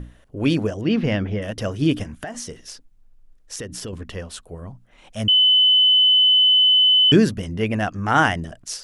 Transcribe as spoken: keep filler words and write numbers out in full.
"We will leave him here till he confesses," said Silvertail Squirrel, "and who's been digging up my nuts?"